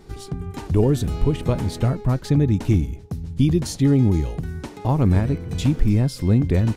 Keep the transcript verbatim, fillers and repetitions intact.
doors and push-button start proximity key, heated steering wheel, automatic G P S linked and